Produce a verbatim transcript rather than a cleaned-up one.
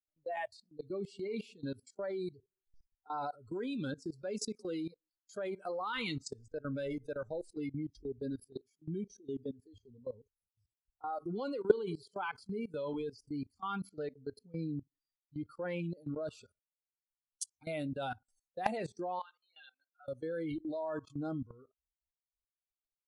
that negotiation of trade uh, agreements is basically trade alliances that are made that are hopefully mutual benefit, mutually beneficial to both. Uh, the one that really strikes me, though, is the conflict between Ukraine and Russia. And uh, that has drawn in a very large number